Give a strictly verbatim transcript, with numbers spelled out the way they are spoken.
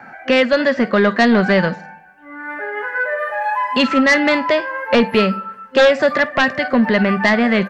que es donde se colocan los dedos. Y finalmente, el pie, que es otra parte complementaria del